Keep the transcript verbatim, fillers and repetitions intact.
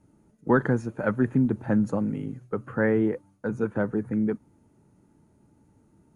Work as if everything depends on me, but pray as if everything de-